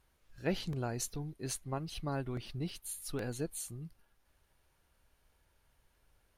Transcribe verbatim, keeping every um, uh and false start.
Rechenleistung ist manchmal durch nichts zu ersetzen.